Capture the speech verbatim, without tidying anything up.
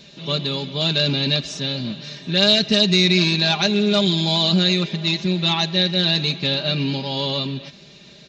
قد ظلم نفسه لا تدري لعل الله يحدث بعد ذلك أمرا